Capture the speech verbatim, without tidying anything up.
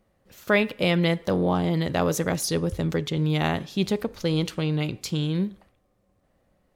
Frank Amnett, the one that was arrested within Virginia, he took a plea in twenty nineteen.